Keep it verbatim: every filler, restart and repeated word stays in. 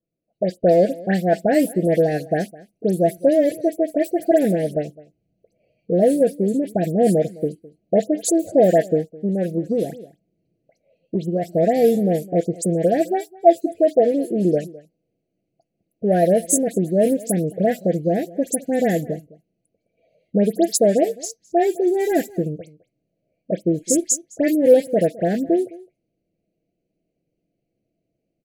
Ο Θόρ αγαπάει την Ελλάδα και γι' αυτό έρχεται κάθε χρόνο εδώ. Λέει ότι είναι πανέμορφη, όπως και η χώρα του, η Νορβηγία. Η διαφορά είναι ότι στην Ελλάδα έχει πιο πολύ ήλιο. Του αρέσει να πηγαίνει στα μικρά χωριά και στα χαράγκια. Μερικές φορές πάει και για ράφτινγκ. Επίσης, κάνει ελεύθερο κάμπινγκ